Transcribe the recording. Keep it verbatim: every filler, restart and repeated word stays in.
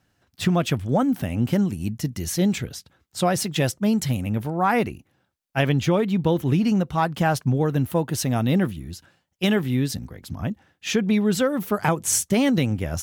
Too much of one thing can lead to disinterest, so I suggest maintaining a variety. I've enjoyed you both leading the podcast more than focusing on interviews. Interviews, in Greg's mind, should be reserved for outstanding guests